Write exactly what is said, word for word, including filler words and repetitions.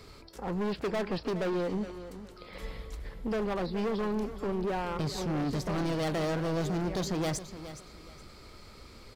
Avui explicar el que estic veient. Doncs a les vídeos on, on hi ha... Es un testimonio de alrededor de dos minutos. Ella